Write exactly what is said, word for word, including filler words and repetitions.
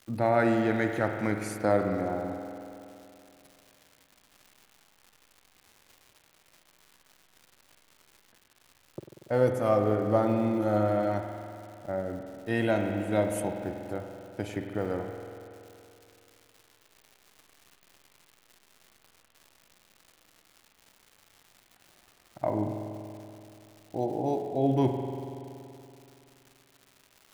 Daha iyi yemek yapmak isterdim ya. Evet abi ben eee, eee, eğlendim. Güzel bir sohbetti. Teşekkür ederim. Abi o, o oldu.